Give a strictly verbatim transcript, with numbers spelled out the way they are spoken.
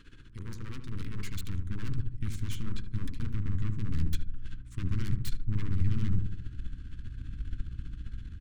It was not in the interest of good, efficient, and capable government for that, nor the